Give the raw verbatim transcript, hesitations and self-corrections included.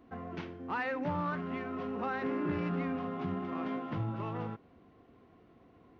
I want you, I need you.